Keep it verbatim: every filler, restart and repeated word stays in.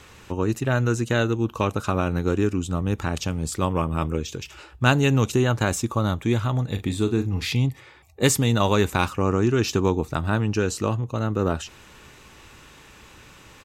آقای تیراندازی کرده بود، کارت خبرنگاری روزنامه پرچم اسلام رو هم همراهش داشت. من یه نکته‌ای هم تصحیح کنم، توی همون اپیزود نوشین اسم این آقای فخرآرایی رو اشتباه گفتم، همینجا اصلاح میکنم، ببخشید.